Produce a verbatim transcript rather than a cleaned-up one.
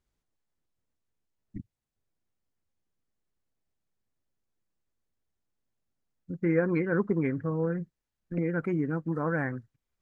Thì anh nghĩ là rút kinh nghiệm thôi, anh nghĩ là cái gì nó cũng rõ ràng.